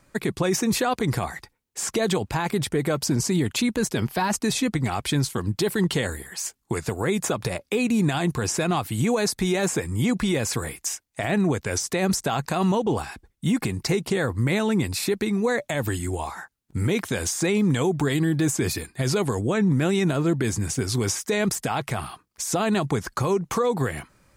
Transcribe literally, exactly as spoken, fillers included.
Marketplace and shopping cart. Schedule package pickups and see your cheapest and fastest shipping options from different carriers. With rates up to eighty-nine percent off U S P S and U P S rates. And with the Stamps dot com mobile app, you can take care of mailing and shipping wherever you are. Make the same no-brainer decision as over one million other businesses with Stamps dot com. Sign up with code PROGRAM.